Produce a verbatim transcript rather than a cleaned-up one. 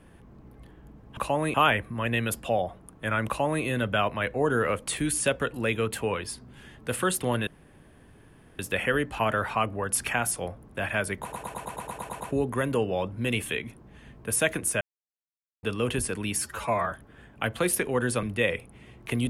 Calling. Hi, my name is Paul, and I'm calling in about my order of two separate Lego toys. The first one is the Harry Potter Hogwarts Castle that has a cool Grindelwald minifig. The second set is the Lotus Elise car. I placed the orders on day. Can you